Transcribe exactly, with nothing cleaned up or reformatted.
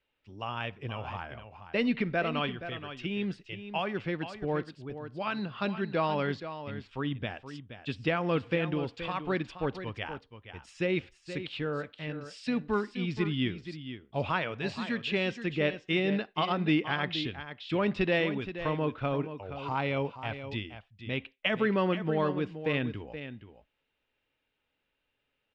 live in Ohio. in Ohio. Then you can bet then on all your favorite all teams, teams in all your favorite all sports, your favorite sports with one hundred dollars in free bets. free bets. Just download Just FanDuel's download top-rated top sportsbook app. Sportsbook app. It's safe, safe secure, secure, and super, and super easy, to use. easy to use. Ohio, this Ohio, is your this chance is your to get chance in, to get in on the action. On the action. Join today Join with today promo with code Ohio F D. Make every Make moment every more moment with FanDuel. FanDuel.